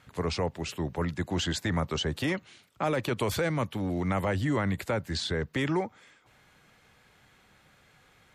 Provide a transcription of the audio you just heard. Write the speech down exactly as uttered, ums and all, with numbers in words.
εκπροσώπους του πολιτικού συστήματος εκεί, αλλά και το θέμα του ναυαγίου ανοιχτά της Πύλου.